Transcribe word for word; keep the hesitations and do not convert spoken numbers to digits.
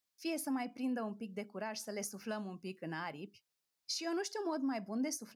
fie să mai prindă un pic de curaj să le suflăm un pic în aripi. Și eu nu știu mod mai bun de suflat